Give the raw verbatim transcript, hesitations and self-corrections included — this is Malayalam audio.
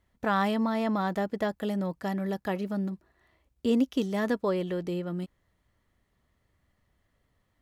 പ്രായമായ മാതാപിതാക്കളെ നോക്കാനുള്ള കഴിവൊന്നും എനിക്കില്ലാതെ പോയല്ലോ ദൈവമേ.